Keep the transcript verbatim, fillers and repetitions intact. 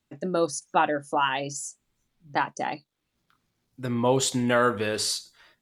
the most butterflies that day? The most nervous.